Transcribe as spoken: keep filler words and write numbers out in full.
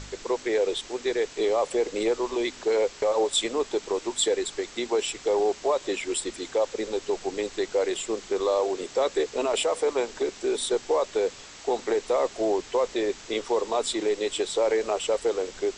pe propria răspundere a fermierului că a obținut producția respectivă și că o poate justifica prin documente care sunt la unitate, în așa fel încât să poată completa cu toate informațiile necesare, în așa fel încât